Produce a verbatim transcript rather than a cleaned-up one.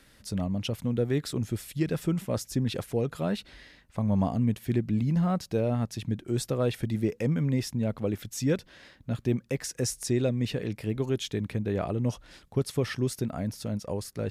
Nationalmannschaften unterwegs und für vier der fünf war es ziemlich erfolgreich. Fangen wir mal an mit Philipp Lienhardt, der hat sich mit Österreich für die W M im nächsten Jahr qualifiziert, nachdem Ex-SCler Michael Gregoritsch, den kennt ihr ja alle noch, kurz vor Schluss den eins zu eins Ausgleich